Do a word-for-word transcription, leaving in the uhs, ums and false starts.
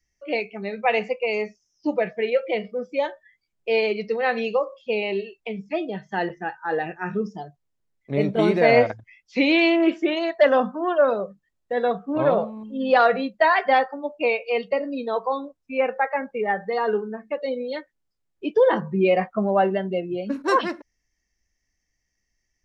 que, que a mí me parece que es súper frío, que es Rusia. Eh, yo tengo un amigo que él enseña salsa a, la, a rusas. Entonces, Mentira. sí, sí, te lo juro, te lo juro. Oh, Y ahorita ya como que él terminó con cierta cantidad de alumnas que tenía y tú las vieras cómo bailan de bien.